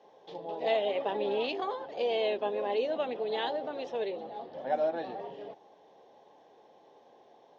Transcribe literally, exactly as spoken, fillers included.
Eh, para mi hijo, eh, para mi marido, para mi cuñado y para mi sobrino. ¿Regalo de Reyes?